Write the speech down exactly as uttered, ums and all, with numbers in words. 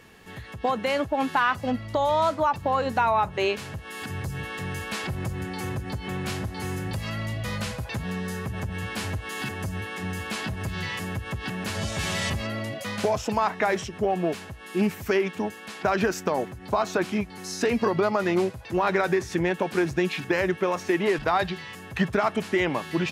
podendo contar com todo o apoio da O A B. Posso marcar isso como um feito da gestão. Faço aqui, sem problema nenhum, um agradecimento ao presidente Délio pela seriedade que trata o tema, por